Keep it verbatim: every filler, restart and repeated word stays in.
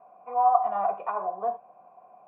wall, and I, I will lift